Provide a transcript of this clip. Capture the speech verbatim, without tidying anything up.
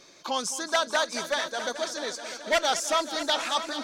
Consider that event. And the question is, what are something that happened